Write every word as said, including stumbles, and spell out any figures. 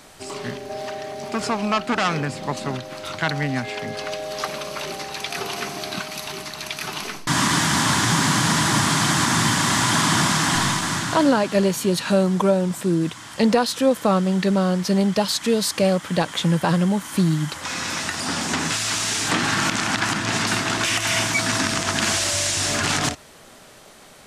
To są naturalny sposób karmienia świń. Unlike Alicia's homegrown food, industrial farming demands an industrial-scale production of animal feed.